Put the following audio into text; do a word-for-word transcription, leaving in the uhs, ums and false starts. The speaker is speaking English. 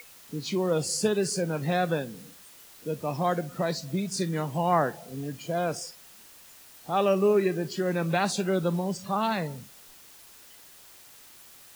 that you're a citizen of heaven, that the heart of Christ beats in your heart, in your chest. Hallelujah, that you're an ambassador of the Most High.